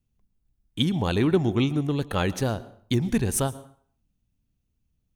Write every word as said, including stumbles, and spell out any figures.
ഈ മലയുടെ മുകളിൽ നിന്നുള്ള കാഴ്ച എന്ത് രസാ!